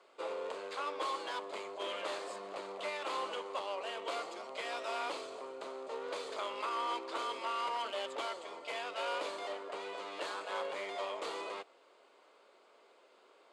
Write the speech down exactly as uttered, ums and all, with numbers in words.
Come on now, people, let's get on the ball and work together. Come on, come on, let's work together. Now, now, people.